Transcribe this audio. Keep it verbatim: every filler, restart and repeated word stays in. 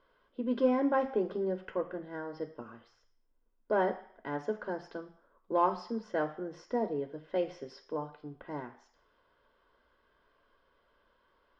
He began by thinking of Torpenhow's advice, but, as of custom, lost himself in the study of the faces flocking past.